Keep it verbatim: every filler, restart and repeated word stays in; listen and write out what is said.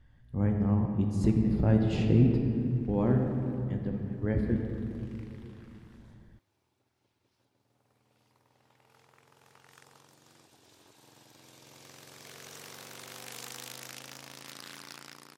Right now, it signifies shade, war, and the reference.